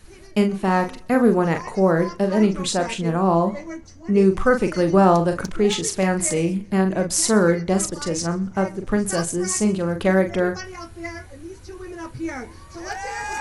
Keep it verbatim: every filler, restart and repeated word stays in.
In fact, everyone at court, of any perception at all, knew perfectly well the capricious fancy and absurd despotism of the princess's singular character.